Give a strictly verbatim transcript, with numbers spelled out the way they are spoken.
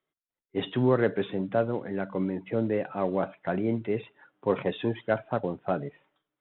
Estuvo representado en la Convención de Aguascalientes por Jesús Garza González.